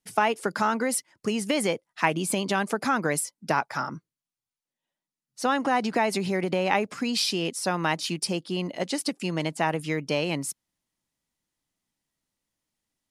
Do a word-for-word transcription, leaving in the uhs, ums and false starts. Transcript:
Fight for Congress, please visit Heidi St John for Congress dot com. So I'm glad you guys are here today. I appreciate so much you taking uh, just a few minutes out of your day and